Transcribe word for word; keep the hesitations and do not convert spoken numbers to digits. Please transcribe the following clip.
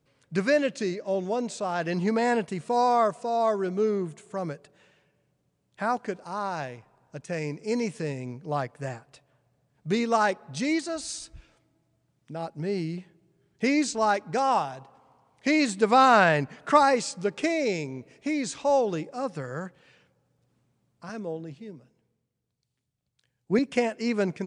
Divinity on one side and humanity far, far removed from it. How could I attain anything like that? Be like Jesus? Not me. He's like God. He's divine. Christ the King. He's wholly other. I'm only human. We can't even